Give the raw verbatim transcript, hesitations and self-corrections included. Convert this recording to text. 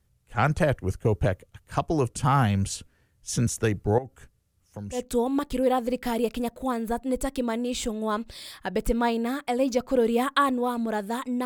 contact with COPEC a couple of times since they broke from Beto makirwira thirikari ya Kenya Kwanza netakimanisho ngwa Abete Maina, Elijah Kuroria, Anwa Muratha na